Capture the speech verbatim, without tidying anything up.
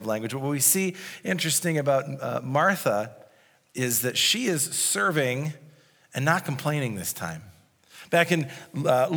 language. What we see interesting about uh, Martha is that she is serving and not complaining this time. Back in uh,